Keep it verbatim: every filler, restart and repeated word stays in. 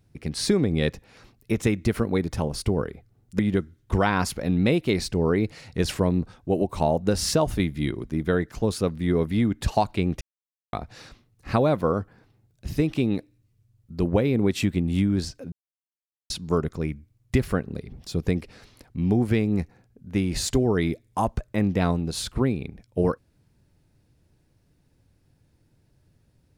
consuming it, it's a different way to tell a story. For you to grasp and make a story is from what we'll call the selfie view, the very close-up view of you talking to camera. However, thinking the way in which you can use this vertically differently. So think moving the story up and down the screen, or